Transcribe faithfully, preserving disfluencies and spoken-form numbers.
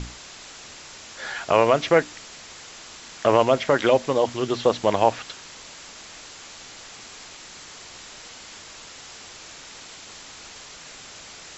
Aber manchmal, aber manchmal glaubt man auch nur das, was man hofft.